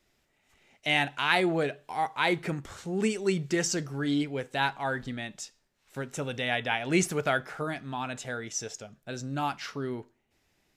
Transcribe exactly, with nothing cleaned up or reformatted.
And I would, I completely disagree with that argument for till the day I die, at least with our current monetary system. That is not true